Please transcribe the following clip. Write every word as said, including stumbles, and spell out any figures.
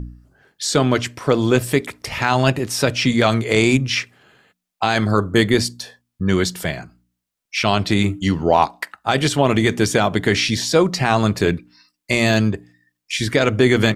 so much prolific talent at such a young age. I'm her biggest, newest fan. Shanti, you rock. I just wanted to get this out because she's so talented and she's got a big event